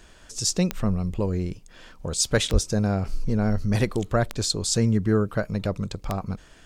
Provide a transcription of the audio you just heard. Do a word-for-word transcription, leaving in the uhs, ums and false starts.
It's distinct from an employee or a specialist in a, you know, medical practice or senior bureaucrat in a government department.